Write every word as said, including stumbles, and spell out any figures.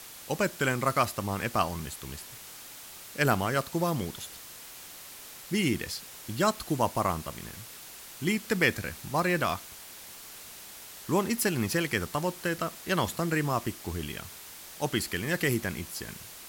Opettelen rakastamaan epäonnistumista. Elämä on jatkuvaa muutosta. Viides. Jatkuva parantaminen. Lite bättre varje dag. Luon itselleni selkeitä tavoitteita ja nostan rimaa pikkuhiljaa. Opiskelen ja kehitän itseäni.